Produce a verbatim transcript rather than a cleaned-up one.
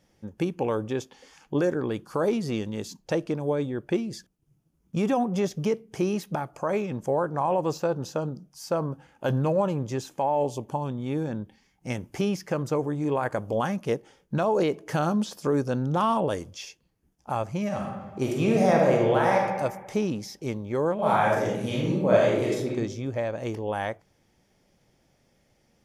And people are just literally crazy and it's taking away your peace. You don't just get peace by praying for it and all of a sudden some, some anointing just falls upon you and, and peace comes over you like a blanket. No, it comes through the knowledge of Him. If you have a lack of peace in your life in any way, it's because you have a lack